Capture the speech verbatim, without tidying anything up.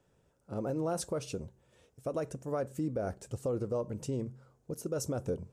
Um, and the last question, if I'd like to provide feedback to the Flutter development team, what's the best method?